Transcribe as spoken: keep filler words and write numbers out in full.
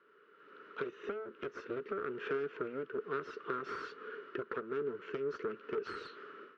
I think it's a little unfair for you to ask us to comment on things like this.